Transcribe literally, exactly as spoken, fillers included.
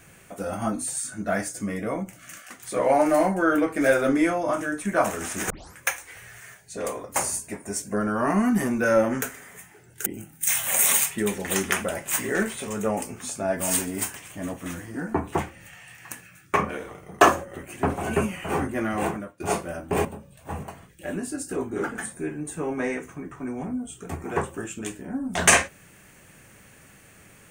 the Hunt's diced tomato. So all in all, we're looking at a meal under two dollars here. So let's get this burner on and um, peel the label back here so it don't snag on the can opener here. Uh, okay, we're gonna open up this bad boy. And this is still good. It's good until May of twenty twenty-one. It's got a good expiration date there.